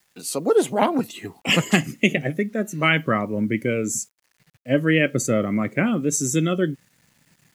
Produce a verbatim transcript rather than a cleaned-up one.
So what is wrong with you? I think that's my problem, because every episode I'm like, oh, this is another